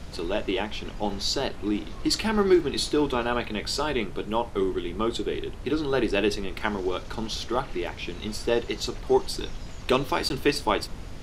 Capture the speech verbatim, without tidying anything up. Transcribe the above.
to let the action on set lead. His camera movement is still dynamic and exciting, but not overly motivated. He doesn't let his editing and camera work construct the action, instead it supports it. Gunfights and fistfights